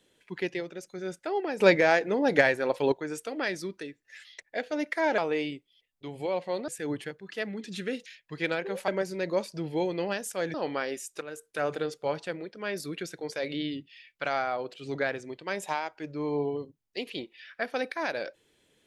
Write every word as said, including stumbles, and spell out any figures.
Porque tem outras coisas tão mais legais, não legais, ela falou coisas tão mais úteis. Aí eu falei, cara, a lei do voo, ela falou, não é ser útil, é porque é muito divertido. Porque na hora que eu falo, mas o negócio do voo não é só ele. Não, mas tele- teletransporte é muito mais útil, você consegue ir pra outros lugares muito mais rápido. Enfim. Aí eu falei, cara,